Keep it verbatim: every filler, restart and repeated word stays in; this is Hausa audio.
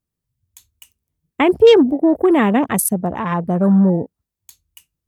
An fi yin bukukuwan ran Asabar a garinmu.